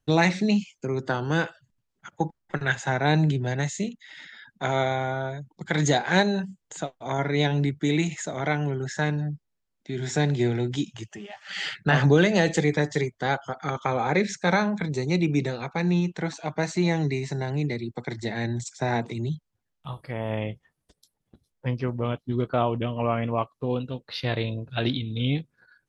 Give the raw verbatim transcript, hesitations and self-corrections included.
live nih, terutama aku penasaran gimana sih eh, pekerjaan seorang yang dipilih seorang lulusan jurusan geologi gitu ya. Nah, Oh, boleh nggak cerita-cerita k- eh, kalau Arif sekarang kerjanya di bidang apa nih? Terus apa sih yang disenangi dari pekerjaan saat ini? oke. Thank you banget juga Kak udah ngeluangin waktu untuk sharing kali ini.